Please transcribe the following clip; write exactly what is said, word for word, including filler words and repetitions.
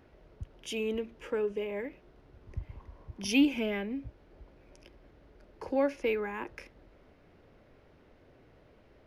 Jean Prouvaire, Jehan, Courfeyrac,